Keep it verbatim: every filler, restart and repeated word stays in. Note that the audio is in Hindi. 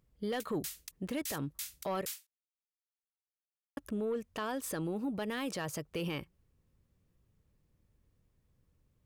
लघु, धृतम और मूल ताल समूह बनाए जा सकते हैं।